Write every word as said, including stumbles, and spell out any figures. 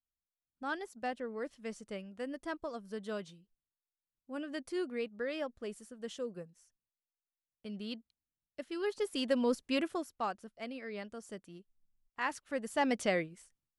None is better worth visiting than the Temple of Zojoji, one of the two great burial places of the shoguns. Indeed, if you wish to see the most beautiful spots of any Oriental city, ask for the cemeteries.